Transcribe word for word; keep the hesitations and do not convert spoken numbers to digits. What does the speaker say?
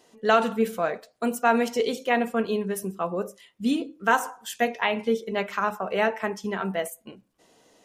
lautet wie folgt. Und zwar möchte ich gerne von Ihnen wissen, Frau Hutz, wie, was schmeckt eigentlich in der K V R-Kantine am besten?